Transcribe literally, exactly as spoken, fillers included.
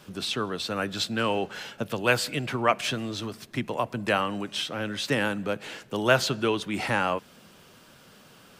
the service, and I just know that the less interruptions with people up and down, which I understand, but the less of those we have,